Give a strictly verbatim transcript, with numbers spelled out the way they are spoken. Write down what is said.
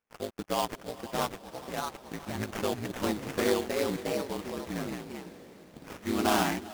the gospel, the gospel, yeah, we can himself between fail, fail, fail, you and I.